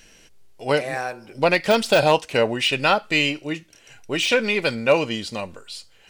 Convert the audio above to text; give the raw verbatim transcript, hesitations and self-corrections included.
When, and when it comes to healthcare, we should not be we we shouldn't even know these numbers